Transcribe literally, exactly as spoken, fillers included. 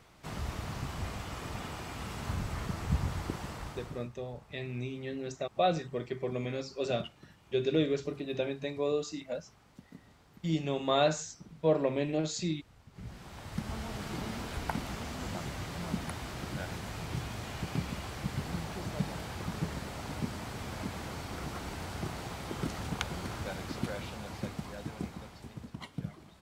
De pronto en niños no es tan fácil, porque por lo menos, o sea, yo te lo digo es porque yo también tengo dos hijas y no más, por lo menos si